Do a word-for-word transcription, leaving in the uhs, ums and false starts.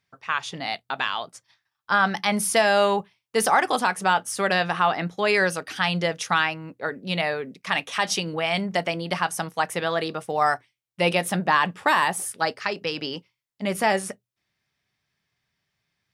passionate about. Um, and so this article talks about sort of how employers are kind of trying or, you know, kind of catching wind that they need to have some flexibility before they get some bad press like Kyte Baby. And it says,